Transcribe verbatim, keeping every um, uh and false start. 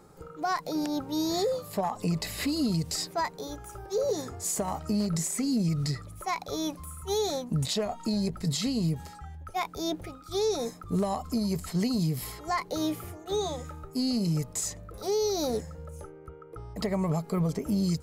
Baby. Fa'id feet. Fa'id feet. Sa'id seed. Sa'id seed. Ja'ib jeep. Ja'ib jeep. La'if leaf. La'if leaf. Eat. Eat. এটাকে আমরা ভাগ করে বলতে eat.